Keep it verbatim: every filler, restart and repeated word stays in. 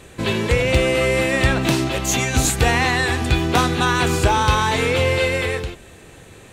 Believe that you stand by my side.